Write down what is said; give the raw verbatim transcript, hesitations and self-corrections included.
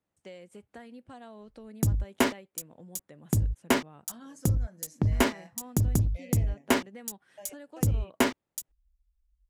で絶対にパラオ島にまた行きたいって今思ってます。それはああ、そうなんですね。はい、本当に綺麗だったんで、えー、でもそれこそ